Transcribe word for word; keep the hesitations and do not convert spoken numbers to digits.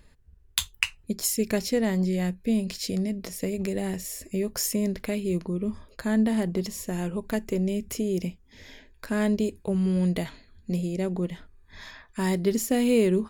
Ekisiika ky'erangi ya pinki kiine edirisa y'egiraasi ey'okusindika ahaiguru kandi aha dirisa hariho kateni etiire kandi omunda nihiragura aha dirisa aheeru